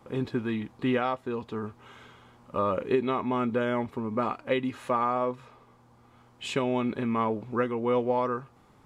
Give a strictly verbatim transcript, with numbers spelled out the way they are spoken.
into the D I filter, uh, it knocked mine down from about eighty-five showing in my regular well water